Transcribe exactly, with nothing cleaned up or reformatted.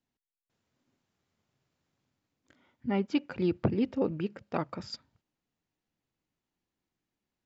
найди клип литл биг такос